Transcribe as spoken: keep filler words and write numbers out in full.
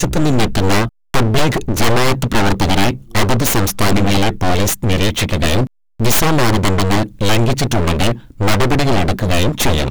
രാജ്യത്ത് നിന്നെത്തുന്ന തബ്ലീഗ് ജമാഅത്ത് പ്രവർത്തകരെ അതത് സംസ്ഥാനങ്ങളിലെ പോലീസ് നിരീക്ഷിക്കുകയും വിസ മാനദണ്ഡങ്ങൾ ലംഘിച്ചിട്ടുണ്ടെങ്കിൽ നടപടികളെടുക്കുകയും ചെയ്യും.